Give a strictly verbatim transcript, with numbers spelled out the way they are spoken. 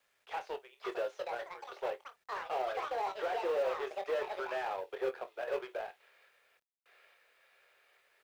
Castlevania does sometimes where it's just like, uh, Dracula is dead for now, but he'll come back, he'll be back.